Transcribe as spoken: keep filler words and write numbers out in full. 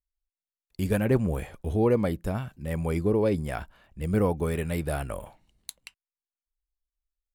igana rĩmwe ũhũre maita na ĩmwe igũrũ wa inya nĩ mĩrongo ĩrĩ na ithano.